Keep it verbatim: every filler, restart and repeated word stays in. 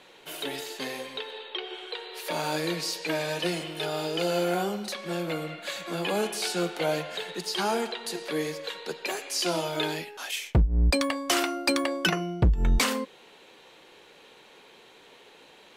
everything. Fire spreading all around my room. My world's so bright, it's hard to breathe, but that's alright. Hush.